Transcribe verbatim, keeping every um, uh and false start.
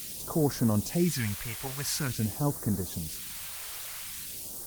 Caution on tasering people with certain health conditions.